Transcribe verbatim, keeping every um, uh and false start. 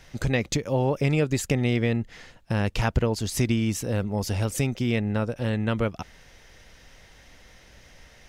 connect to all any of the Scandinavian uh, capitals or cities, um, also Helsinki and another and a number of